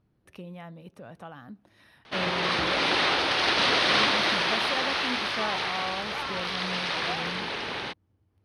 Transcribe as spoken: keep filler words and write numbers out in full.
kényelmétől talán. Beszélgetünk, és azt érzem, hogy